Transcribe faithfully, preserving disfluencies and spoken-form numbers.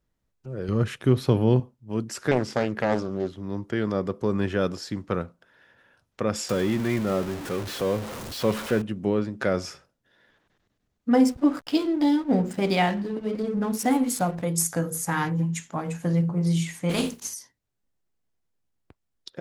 É, eu acho que eu só vou, vou descansar em casa mesmo. Não tenho nada planejado assim pra, pra sair nem nada. Então só, só ficar de boas em casa. Mas por que não? O feriado ele não serve só para descansar, a gente pode fazer coisas diferentes.